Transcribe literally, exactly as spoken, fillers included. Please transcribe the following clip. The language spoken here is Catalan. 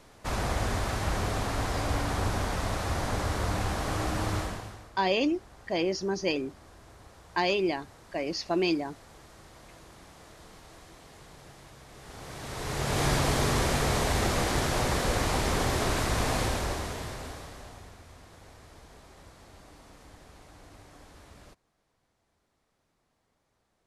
A ell, que és mesell; a ella, que és femella.